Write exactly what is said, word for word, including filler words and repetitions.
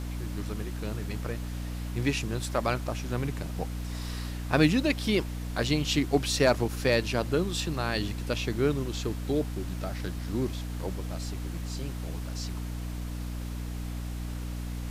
de juros americana e vem para investimentos que trabalham com taxa de juros americana. Bom, à medida que a gente observa o Fed já dando sinais de que está chegando no seu topo de taxa de juros, vou botar cinco vírgula vinte e cinco, vou botar cinco